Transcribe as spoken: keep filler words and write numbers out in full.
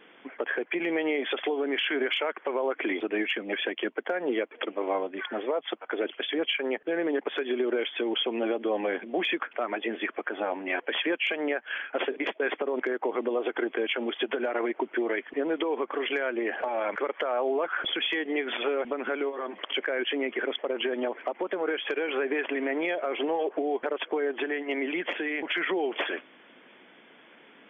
Падхапілі мяне і са словамі «шыре шаг» павалаклі. Задаючы мне всякія пытанні, я патрабаваў ад іх назвацца, паказаць пасведчанне. Яны мяне пасадзілі ўрэшце ў сумнавядомы бусік. Там адзін з іх паказаў мне пасведчанне, асабістая старонка якога была закрытая чамусьці даляравай купюрай. Яны доўга кружлялі па кварталах суседніх з Бангалёрам, чакаючы нейкіх распараджэнняў. А потым урэшце рэшт завезлі мяне ажно ў гарадское аддзяленне міліцыі ў Чыжоўцы.